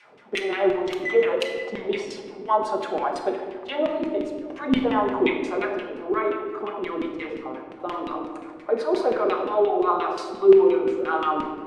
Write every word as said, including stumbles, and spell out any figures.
being able to get it to miss once or twice, but generally it's pretty damn quick, so that's a great continuity test on it. Thumbs up. It's also got a whole uh, slew of um,